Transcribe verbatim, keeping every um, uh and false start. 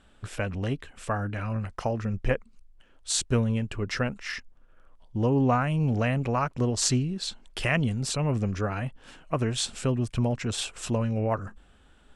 fed lake far down in a cauldron pit, spilling into a trench. Low-lying, landlocked little seas, canyons, some of them dry, others filled with tumultuous flowing water.